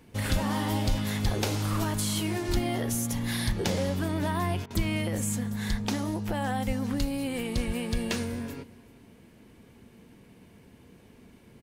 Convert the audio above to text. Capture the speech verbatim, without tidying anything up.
Cry, look what you missed. Living like this, nobody will.